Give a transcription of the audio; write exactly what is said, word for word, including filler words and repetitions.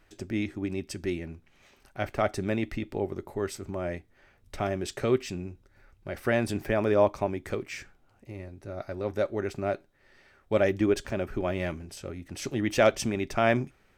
to be who we need to be. And I've talked to many people over the course of my time as coach, and my friends and family, they all call me coach. And uh, I love that word. It's not what I do, it's kind of who I am. And so you can certainly reach out to me anytime.